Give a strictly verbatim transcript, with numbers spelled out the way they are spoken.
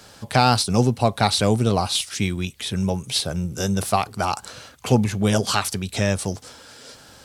podcast and other podcasts over the last few weeks and months, and, and the fact that clubs will have to be careful